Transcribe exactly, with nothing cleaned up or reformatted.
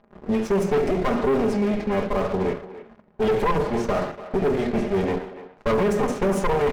медицинское и контрольно-измерительной аппаратуры, электронных весах и других изделиях, совместно с сенсорной